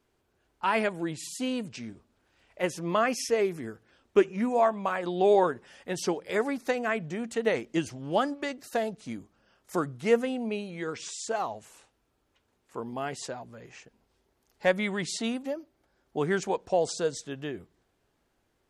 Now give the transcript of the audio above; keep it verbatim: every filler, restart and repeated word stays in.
I have received you as my Savior, but you are my Lord. And so everything I do today is one big thank you for giving me yourself for my salvation. Have you received Him? Well, here's what Paul says to do.